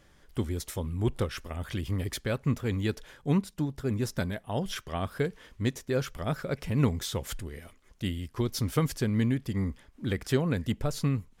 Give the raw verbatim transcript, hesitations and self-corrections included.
Du wirst von muttersprachlichen Experten trainiert und du trainierst deine Aussprache mit der Spracherkennungssoftware. Die kurzen fünfzehnminütigen Lektionen, die passen